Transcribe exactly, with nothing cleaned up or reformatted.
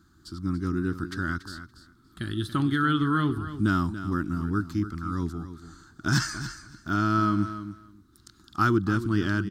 This is going to go to different tracks. Okay, just don't get rid of the Roval. No, no we're no, we're, we're keeping the Roval. um, I would definitely add